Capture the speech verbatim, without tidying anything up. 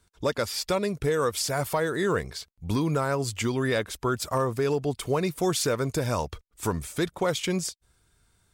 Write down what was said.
Like a stunning pair of sapphire earrings, Blue Nile's jewelry experts are available twenty-four seven to help, from fit questions